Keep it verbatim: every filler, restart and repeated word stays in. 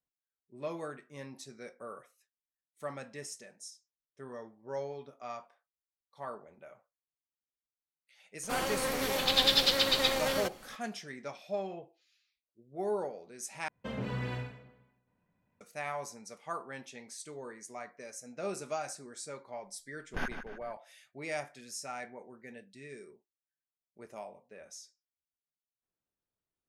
lowered into the earth from a distance through a rolled up car window. It's not just the whole country, the whole world is having thousands of heart-wrenching stories like this. And those of us who are so-called spiritual people, well, we have to decide what we're going to do with all of this.